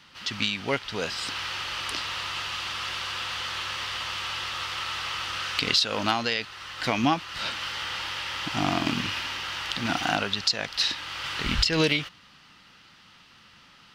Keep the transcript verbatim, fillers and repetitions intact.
to be worked with. Okay, so now they come up. Um, gonna auto detect the utility.